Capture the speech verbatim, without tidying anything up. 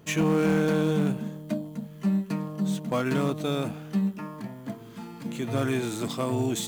Чуя с полета кидались в захолустье.